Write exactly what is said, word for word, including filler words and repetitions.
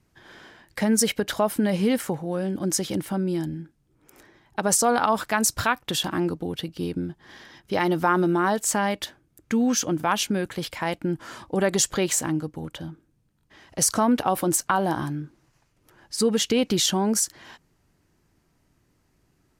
können sich Betroffene Hilfe holen und sich informieren. Aber es soll auch ganz praktische Angebote geben, wie eine warme Mahlzeit, Dusch- und Waschmöglichkeiten oder Gesprächsangebote. Es kommt auf uns alle an. So besteht die Chance,